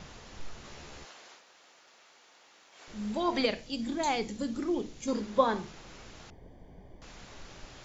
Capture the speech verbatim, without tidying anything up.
Воблер играет в игру Чурбан.